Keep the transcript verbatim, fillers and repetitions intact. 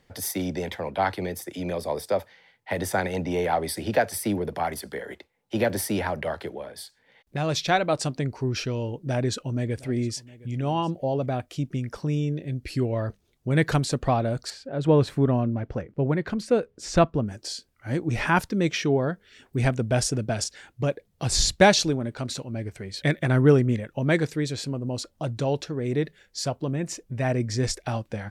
to see the internal documents, the emails, all this stuff. Had to sign an N D A, obviously. He got to see where the bodies are buried. He got to see how dark it was. Now let's chat about something crucial, that is omega threes. You know I'm all about keeping clean and pure when it comes to products, as well as food on my plate. But when it comes to supplements, right, we have to make sure we have the best of the best, but especially when it comes to omega threes. And, and I really mean it. omega threes are some of the most adulterated supplements that exist out there.